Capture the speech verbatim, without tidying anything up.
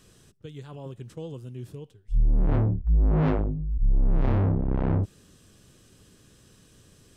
but you have all the control of the new filters.